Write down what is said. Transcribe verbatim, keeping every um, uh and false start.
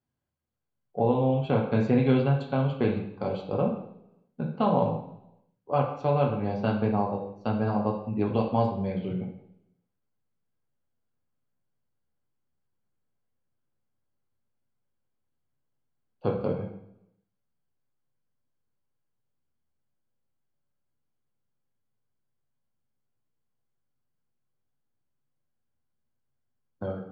Olan olmuş artık. Yani seni gözden çıkarmış belli ki karşı taraf. E, tamam, artık salardım yani, sen beni aldattın, sen beni aldattın diye uzatmazdım mevzuyu. Tabii tabii. Evet.